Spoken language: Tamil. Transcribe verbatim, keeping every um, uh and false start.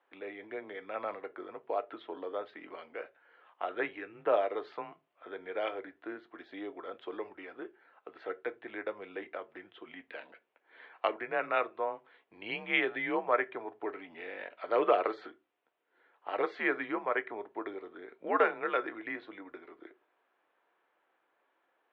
இல்லை எங்கெங்கே என்னென்ன நடக்குதுன்னு பார்த்து சொல்ல தான் செய்வாங்க. அதை எந்த அரசும் அதை நிராகரித்து இப்படி செய்யக்கூடாதுன்னு சொல்ல முடியாது. அது சட்டத்தில் இடம் இல்லை அப்படின்னு சொல்லிட்டாங்க. அப்படின்னா என்ன அர்த்தம்? நீங்கள் எதையோ மறைக்க முற்படுறீங்க, அதாவது அரசு அரசு எதையோ மறைக்க முற்படுகிறது, ஊடகங்கள் அதை வெளியே சொல்லிவிடுகிறது.